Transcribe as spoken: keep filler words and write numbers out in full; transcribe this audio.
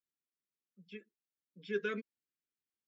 Yo, yo también.